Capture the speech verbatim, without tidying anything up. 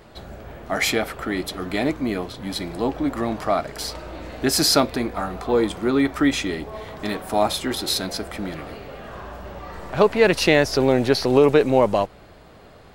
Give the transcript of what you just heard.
Our chef creates organic meals using locally grown products. This is something our employees really appreciate, and it fosters a sense of community. I hope you had a chance to learn just a little bit more about